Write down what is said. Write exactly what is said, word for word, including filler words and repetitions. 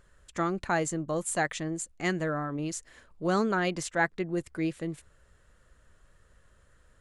strong ties in both sections and their armies, well nigh distracted with grief and